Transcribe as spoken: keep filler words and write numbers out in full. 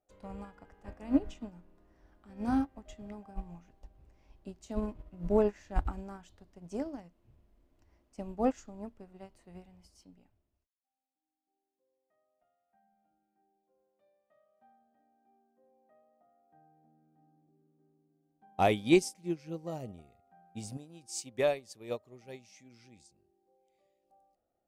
что она как-то ограничена, она очень многое может. И чем больше она что-то делает, тем больше у нее появляется уверенность в себе. А есть ли желание изменить себя и свою окружающую жизнь?